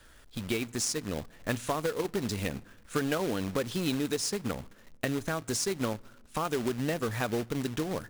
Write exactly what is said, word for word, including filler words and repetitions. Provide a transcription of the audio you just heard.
He gave the signal, and Father opened to him, for no one but he knew the signal, and without the signal, Father would never have opened the door.